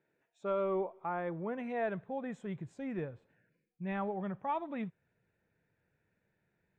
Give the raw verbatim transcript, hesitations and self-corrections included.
So I went ahead and pulled these so you could see this. Now what we're going to probably